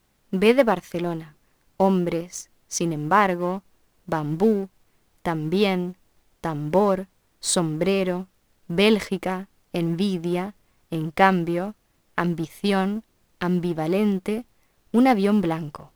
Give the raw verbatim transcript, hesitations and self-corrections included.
B de Barcelona, hombres, sin embargo, bambú, también, tambor, sombrero, Bélgica, envidia, en cambio, ambición, ambivalente, un avión blanco.